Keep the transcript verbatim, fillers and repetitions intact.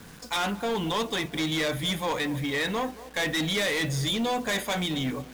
Ankaŭ notoj pri lia vivo en Vieno kaj de lia edzino kaj familio.